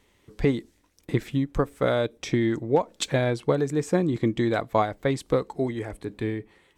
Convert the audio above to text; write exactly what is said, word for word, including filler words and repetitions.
Repeat, if you prefer to watch as well as listen, you can do that via Facebook. All you have to do